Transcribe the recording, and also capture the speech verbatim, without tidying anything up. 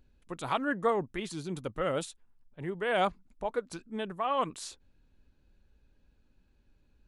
puts a hundred gold pieces into the purse, and Hubert pockets it in advance.